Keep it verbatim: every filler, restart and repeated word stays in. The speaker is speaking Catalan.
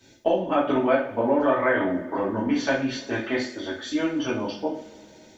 Hom ha trobat valor arreu, però només s'ha vist aquestes accions en els pobles.